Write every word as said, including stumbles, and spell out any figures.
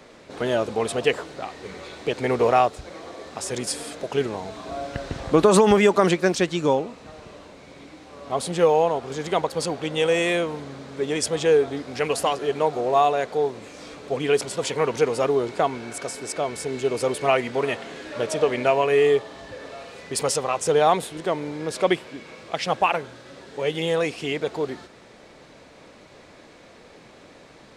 Úplně, mohli jsme těch pět minut dohrát, asi říct v poklidu. No. Byl to zlomový okamžik, ten třetí gól? Já myslím, že jo, no, protože říkám, pak jsme se uklidnili, věděli jsme, že můžeme dostat jednoho góla, ale jako pohlídali jsme se to všechno dobře dozadu. Říkám, dneska, dneska myslím, že dozadu jsme hráli výborně. Věci to vyndavali, my jsme se vraceli. Já myslím, říkám, dneska bych až na pár ojedinělých chyb, jako